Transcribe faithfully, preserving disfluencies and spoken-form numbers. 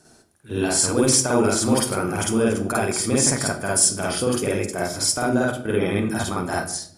Les següents taules mostren els models vocàlics més acceptats dels dos dialectes estàndard prèviament esmentats.